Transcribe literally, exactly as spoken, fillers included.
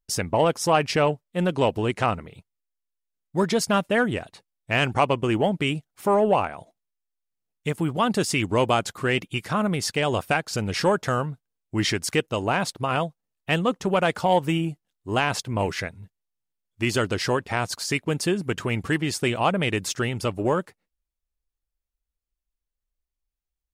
Symbolic Slideshow in the Global Economy. We're just not there yet, and probably won't be for a while. If we want to see robots create economy-scale effects in the short term, we should skip the last mile and look to what I call the last motion. These are the short task sequences between previously automated streams of work